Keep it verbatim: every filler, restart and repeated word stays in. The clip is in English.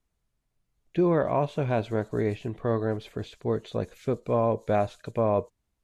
Duer also has recreation programs for sports like football, basketball,